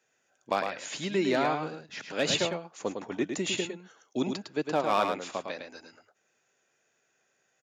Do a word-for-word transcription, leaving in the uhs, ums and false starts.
war er viele Jahre Sprecher von politischen und Veteranenverbänden.